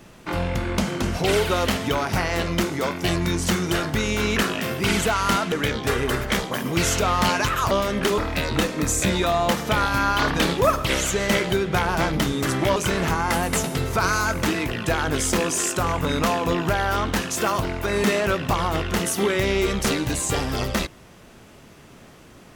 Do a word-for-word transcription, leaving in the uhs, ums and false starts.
Hold up your hand, move your fingers to the beat. These are very big. When we start out on go, let me see all five. Then whoop, say goodbye means walls and heights. Five big dinosaurs stomping all around, stomping and a bop and swaying to the sound.